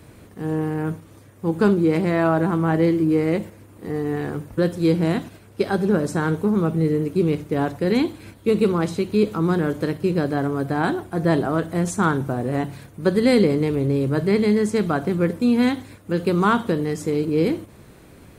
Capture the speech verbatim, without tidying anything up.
हुक्म यह है और हमारे लिए व्रत यह है कि अदल व एहसान को हम अपनी ज़िंदगी में इख्तियार करें, क्योंकि माशरे की अमन और तरक्की का दारोमदार अदल और एहसान पर है। बदले लेने में नहीं, बदले लेने से बातें बढ़ती हैं, बल्कि माफ़ करने से ये